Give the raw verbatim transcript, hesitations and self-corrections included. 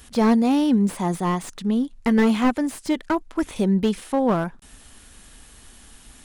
John Ames has asked me, and I haven't stood up with him before.